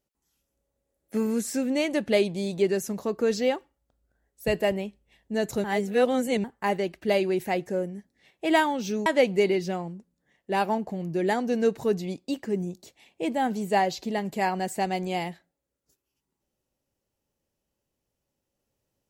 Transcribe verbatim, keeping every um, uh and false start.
Vous vous souvenez de Play Big et de son croco géant? Cette année, notre iceberg onze avec Play with Icon. Et là on joue avec des légendes. La rencontre de l'un de nos produits iconiques et d'un visage qui l'incarne à sa manière.